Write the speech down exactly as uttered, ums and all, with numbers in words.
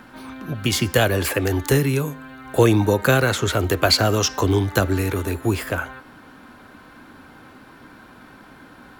visitar el cementerio o invocar a sus antepasados con un tablero de Ouija.